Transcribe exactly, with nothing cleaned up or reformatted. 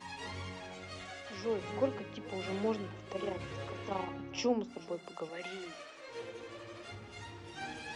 Джой, сколько типа уже можно повторять? Ты сказал, о чем мы с тобой поговорили?